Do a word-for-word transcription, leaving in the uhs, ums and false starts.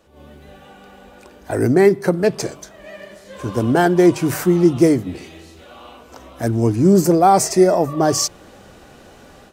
I remain committed to the mandate you freely gave me and will use the last year of my